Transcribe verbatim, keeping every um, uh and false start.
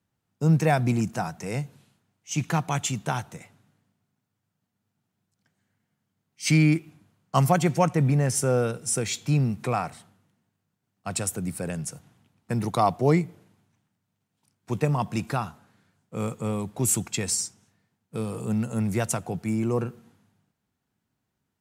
între abilitate și capacitate. Și am face foarte bine să, să știm clar această diferență. Pentru că apoi putem aplica uh, uh, cu succes uh, în, în viața copiilor